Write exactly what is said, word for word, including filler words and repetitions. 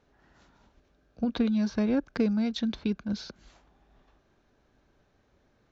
утренняя зарядка имейджен фитнес